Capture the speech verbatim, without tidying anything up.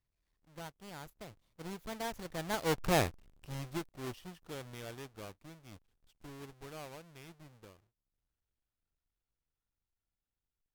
गाहकें आस्तै रिफंड हासल करना औखा ऐ की जे कोशश करने आह्ले गाह्कें गी स्टोर बढ़ावा नेईं दिंदा।